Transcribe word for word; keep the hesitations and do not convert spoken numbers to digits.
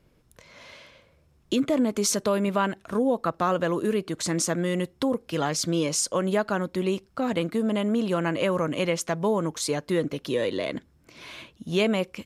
Internetissä toimivan ruokapalveluyrityksensä myynyt turkkilaismies on jakanut yli kaksikymmentä miljoonan euron edestä bonuksia työntekijöilleen. Yemek